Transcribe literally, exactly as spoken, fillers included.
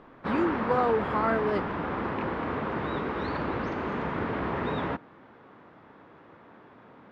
You low harlot.